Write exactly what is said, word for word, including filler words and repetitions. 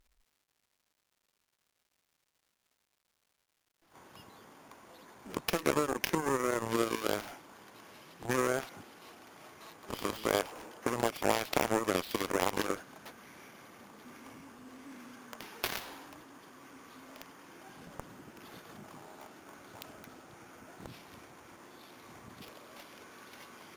Took a little tour around where, uh, we're at. This is uh, pretty much the last time we're going to sit around here.